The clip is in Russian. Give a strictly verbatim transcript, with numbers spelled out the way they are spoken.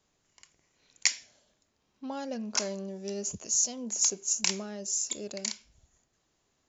маленькая невеста семьдесят седьмая серия